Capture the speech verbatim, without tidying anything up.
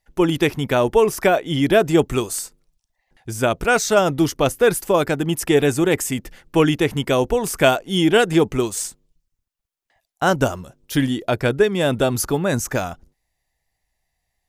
Politechnika Opolska i Radio Plus. Zaprasza Duszpasterstwo Akademickie Resurrexit, Politechnika Opolska i Radio Plus. Adam, czyli Akademia Damsko-Męska.